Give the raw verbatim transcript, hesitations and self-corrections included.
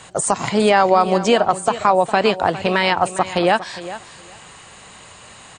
الصحية ومدير الصحة وفريق الحماية الصحية.